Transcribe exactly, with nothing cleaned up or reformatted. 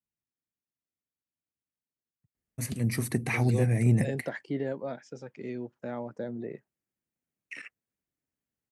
مثلًا شُفت التحوّل ده بالضبط، أنت أنت بعينك. احكِ لي هيبقى إحساسك إيه وبتاع وهتعمل إيه؟